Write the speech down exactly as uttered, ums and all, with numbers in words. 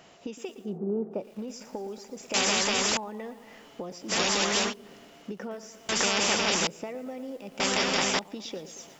He said he believed that Miss Ho's standing honour was genuine because there had been a ceremony attended by officials.